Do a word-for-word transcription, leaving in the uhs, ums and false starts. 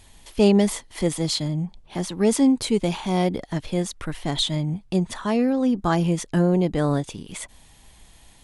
famous physician, has risen to the head of his profession entirely by his own abilities.